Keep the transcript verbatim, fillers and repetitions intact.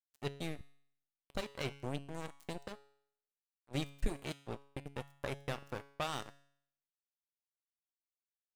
if you place a green filter, these two equals because they jump so far.